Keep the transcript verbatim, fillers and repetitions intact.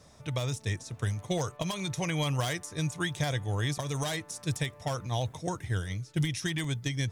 by the state Supreme Court. Among the twenty-one rights in three categories are the rights to take part in all court hearings, to be treated with dignity